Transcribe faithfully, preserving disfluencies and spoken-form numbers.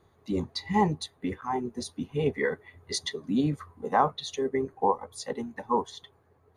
The intent behind this behavior is to leave without disturbing or upsetting the host.